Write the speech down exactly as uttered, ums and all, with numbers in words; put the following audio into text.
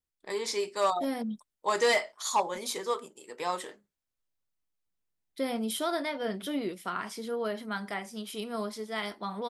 而这是一个对我对好文学作品的一个标准。对你说的那本《助语法》，其实我也是蛮感兴趣，因为我是在网络